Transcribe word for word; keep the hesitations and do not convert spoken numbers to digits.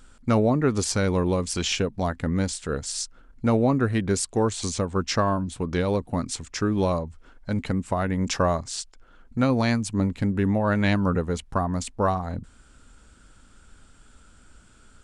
No wonder the sailor loves his ship like a mistress. No wonder he discourses of her charms with the eloquence of true love and confiding trust. No landsman can be more enamored of his promised bride.